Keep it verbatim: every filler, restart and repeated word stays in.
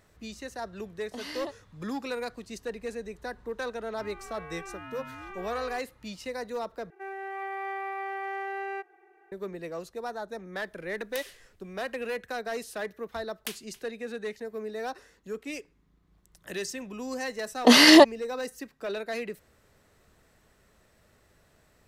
पीछे से आप लुक देख सकते हो, ब्लू कलर का कुछ इस तरीके से दिखता है। टोटल कलर आप एक साथ देख सकते हो। ओवरऑल गाइस पीछे का जो आपका को मिलेगा। उसके बाद आते हैं मैट रेड पे। तो मैट रेड का गाइस साइड प्रोफाइल आप कुछ इस तरीके से देखने को मिलेगा, जो कि रेसिंग ब्लू है जैसा मिलेगा भाई, सिर्फ कलर का ही